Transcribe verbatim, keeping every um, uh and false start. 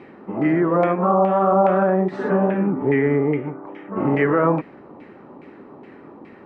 Here am I, send me, here am I.